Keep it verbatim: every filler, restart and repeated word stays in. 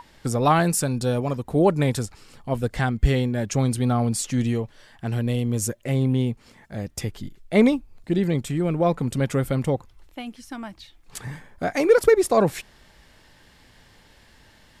Alliance, and uh, one of the coordinators of the campaign uh, joins me now in studio, and her name is Amy uh, Teki. Amy, good evening to you and welcome to Metro F M Talk. Thank you so much. Uh, Amy, let's maybe start off